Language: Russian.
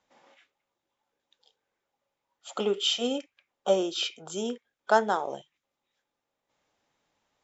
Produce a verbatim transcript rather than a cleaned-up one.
включи эйч ди каналы